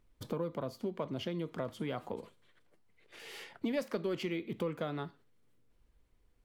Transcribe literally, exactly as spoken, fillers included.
второй по родству по отношению к праотцу Якову. Невестка дочери и только она.